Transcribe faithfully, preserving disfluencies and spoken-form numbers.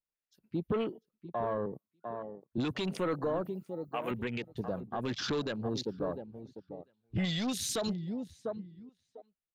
People are looking for a God. I will bring it to them. I will show them who's the God. He used some